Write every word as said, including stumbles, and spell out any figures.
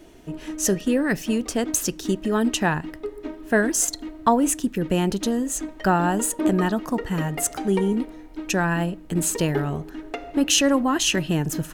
So here are a few tips to keep you on track. First, always keep your bandages, gauze, and medical pads clean, dry, and sterile. Make sure to wash your hands before